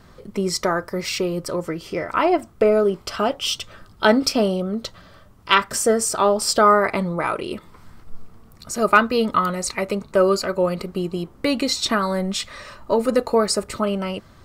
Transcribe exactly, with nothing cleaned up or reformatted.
these darker shades over here. I have barely touched Untamed, Axis, All-Star, and Rowdy. So if I'm being honest, I think those are going to be the biggest challenge over the course of twenty nineteen.